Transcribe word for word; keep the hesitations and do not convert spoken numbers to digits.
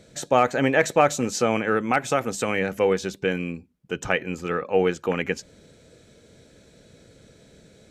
Xbox, I mean, Xbox and Sony, or Microsoft and Sony have always just been the titans that are always going against